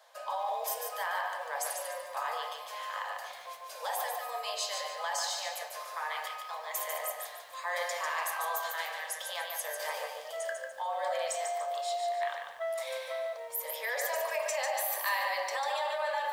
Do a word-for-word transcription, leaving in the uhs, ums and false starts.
all that the rest of their body can have. Less inflammation and less chance of chronic illnesses, heart attacks, Alzheimer's, cancer, diabetes, all related to inflammation. So here are some quick tips. I've been telling everyone that